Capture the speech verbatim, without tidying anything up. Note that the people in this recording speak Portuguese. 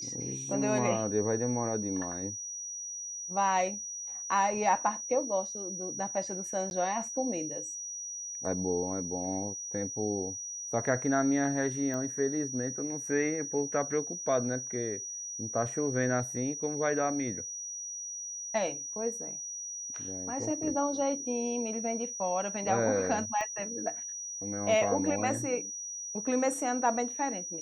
Ixi, Quando eu olhei, Maria, vai demorar demais. vai. Aí a parte que eu gosto do- da festa do São João é as comidas. É bom, é bom. Tempo. Só que aqui na minha região, infelizmente, eu não sei, o povo tá preocupado, né? Porque não tá chovendo assim, como vai dar milho? É, pois é. E aí Mas sempre complica. dá um jeitinho, ele vem de fora, vem de algum É, canto, mas sempre dá. comer uma É, o clima pamonha. esse, o clima esse ano tá bem diferente.